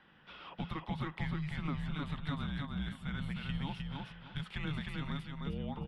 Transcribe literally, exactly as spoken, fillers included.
Otra cosa que dice la Biblia acerca de, de ser elegidos es que la elección es por